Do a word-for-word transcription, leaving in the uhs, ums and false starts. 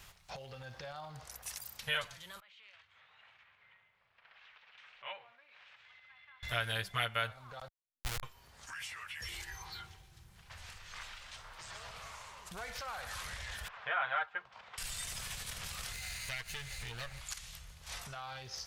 Holding it down. Yep. Oh. Oh, nice. My bad. Right side. Yeah, I got you. Traction. Nice.